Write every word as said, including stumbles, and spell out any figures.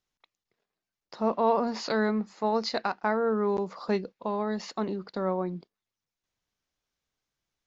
Tá áthas orm fáilte a fhearadh romham chuig áras an Uachtaráin.